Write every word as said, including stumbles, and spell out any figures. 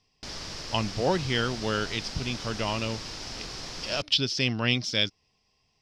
on board here, where it's putting Cardano up to the same ranks as